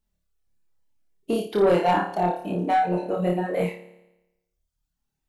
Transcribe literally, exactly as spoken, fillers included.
y tu edad, al final las dos edades